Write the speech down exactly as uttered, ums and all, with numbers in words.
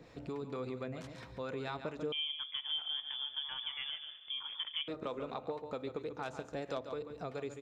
क्यों दो ही बने। और यहाँ पर जो प्रॉब्लम आपको कभी कभी आ सकता है, तो आपको अगर इस